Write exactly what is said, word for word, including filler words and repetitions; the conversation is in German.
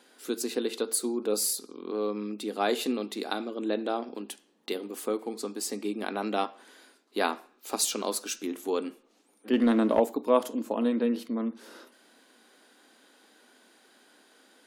führt sicherlich dazu, dass ähm, die reichen und die ärmeren Länder und deren Bevölkerung so ein bisschen gegeneinander, ja, fast schon ausgespielt wurden. Gegeneinander aufgebracht und vor allen Dingen denke ich, man